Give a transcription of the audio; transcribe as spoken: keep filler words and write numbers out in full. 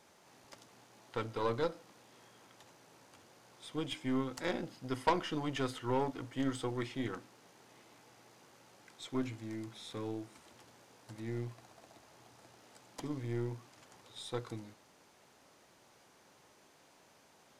type delegate, switch view, and the function we just wrote appears over here. Switch view, solve, view, to view, second.